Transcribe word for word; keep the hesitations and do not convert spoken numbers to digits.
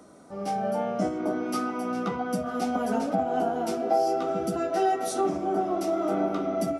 Απαγαπάς, θα κλέψω χρώμα